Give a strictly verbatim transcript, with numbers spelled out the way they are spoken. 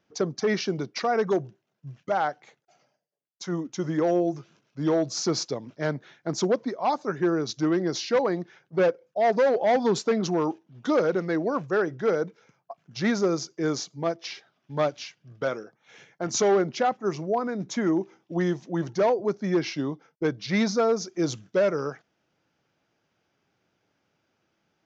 temptation to try to go back to, to the old the old system. And, and so what the author here is doing is showing that although all those things were good, and they were very good, Jesus is much, much better. And so in chapters one and two, we've, we've dealt with the issue that Jesus is better